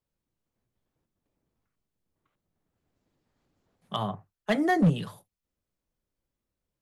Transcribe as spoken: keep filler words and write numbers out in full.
啊，哎，那你